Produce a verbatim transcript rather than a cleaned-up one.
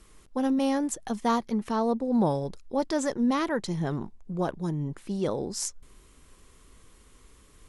When a man's of that infallible mold, what does it matter to him what one feels?